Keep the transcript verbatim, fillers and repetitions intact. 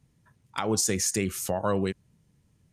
I would say stay far away